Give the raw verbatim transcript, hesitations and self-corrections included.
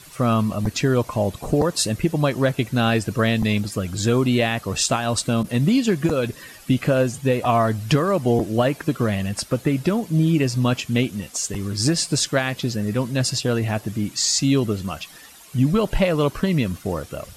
from a material called quartz, and people might recognize the brand names like Zodiac or Stylestone. And these are good because they are durable like the granites, but they don't need as much maintenance. They resist the scratches, and they don't necessarily have to be sealed as much. You will pay a little premium for it, though.